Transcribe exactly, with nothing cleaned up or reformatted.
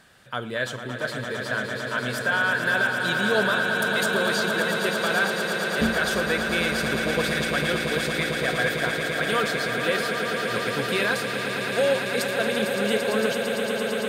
Habilidades ocultas interesantes. Amistad, nada. Idioma, esto es simplemente para el caso de que si tu juego es en español, puedes que te aparezca en español, si es en inglés, lo que tú quieras. O esto también influye con los